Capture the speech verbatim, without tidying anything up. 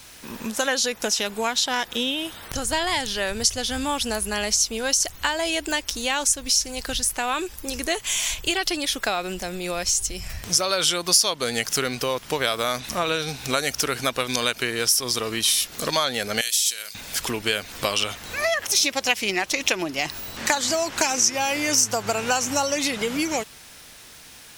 Zależy, kto się ogłasza i... To zależy. Myślę, że można znaleźć miłość, ale jednak ja osobiście nie korzystałam nigdy i raczej nie szukałabym tam miłości. Zależy od osoby. Niektórym to odpowiada, ale dla niektórych na pewno lepiej jest to zrobić normalnie, na mieście, w klubie, barze. No jak ktoś nie potrafi inaczej, czemu nie? Każda okazja jest dobra na znalezienie miłości.